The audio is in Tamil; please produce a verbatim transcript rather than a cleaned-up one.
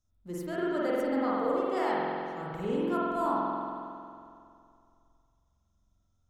விஸ்வரூப தரிசனமா போனீங்க? அடேங்கப்பா!